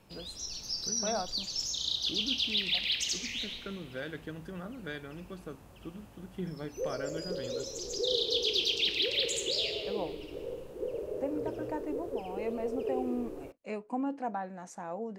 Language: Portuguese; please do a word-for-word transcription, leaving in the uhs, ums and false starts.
Foi é. ótimo. Tudo que, tudo que tá ficando velho aqui, eu não tenho nada velho, eu não encostado. Tudo, tudo que vai parando eu já vendo. É bom. Tem muito aplicativo bom. Eu mesmo tenho um... Eu, como eu trabalho na saúde,